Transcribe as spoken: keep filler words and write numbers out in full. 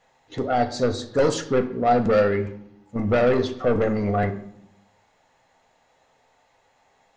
to access Ghostscript library from various programming languages.